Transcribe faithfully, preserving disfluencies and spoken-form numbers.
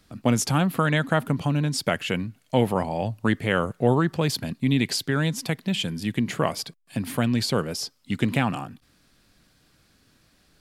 When it's time for an aircraft component inspection, overhaul, repair, or replacement, you need experienced technicians you can trust and friendly service you can count on.